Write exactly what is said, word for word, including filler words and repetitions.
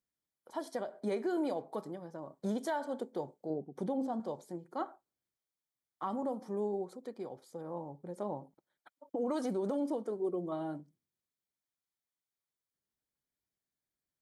사실 제가 예금이 없거든요. 그래서 이자 소득도 없고 뭐 부동산도 없으니까 아무런 불로소득이 없어요. 그래서 오로지 노동소득으로만